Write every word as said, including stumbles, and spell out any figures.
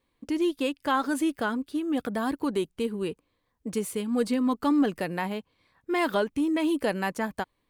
ڈری کے کاغذی کام کی مقدار کو دیکھتے ہوئے جسے مجھے مکمل کرنا ہے، میں غلطی نہیں کرنا چاہتا۔